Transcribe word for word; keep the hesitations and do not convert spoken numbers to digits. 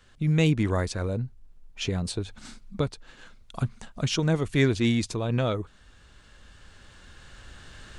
"You may be right, Ellen," she answered, "but I, I shall never feel at ease till I know."